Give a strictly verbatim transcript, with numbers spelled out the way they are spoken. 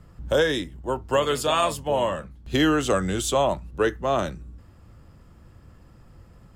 Hey, we're Brothers Osborne. Here's our new song, Break Mine.